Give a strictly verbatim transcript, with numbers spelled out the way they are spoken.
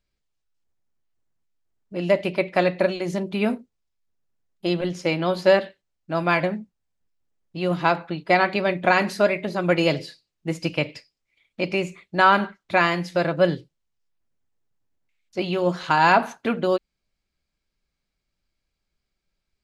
Will the ticket collector listen to you? He will say, no, sir. No, madam. You have to, you cannot even transfer it to somebody else, this ticket. It is non-transferable. So you have to do